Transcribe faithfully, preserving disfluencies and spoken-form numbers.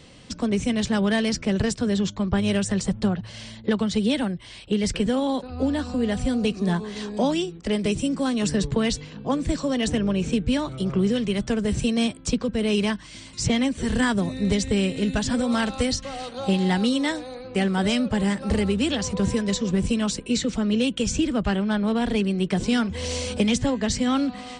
condiciones laborales que el resto de sus compañeros del sector. Lo consiguieron y les quedó una jubilación digna. Hoy, treinta y cinco años después, once jóvenes del municipio, incluido el director de cine Chico Pereira, se han encerrado desde el pasado martes en la mina de Almadén para revivir la situación de sus vecinos y su familia y que sirva para una nueva reivindicación. En esta ocasión